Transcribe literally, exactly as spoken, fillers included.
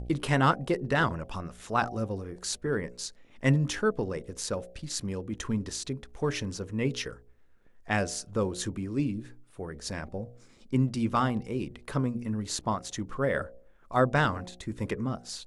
It cannot get down upon the flat level of experience and interpolate itself piecemeal between distinct portions of nature, as those who believe, for example, in divine aid coming in response to prayer, are bound to think it must.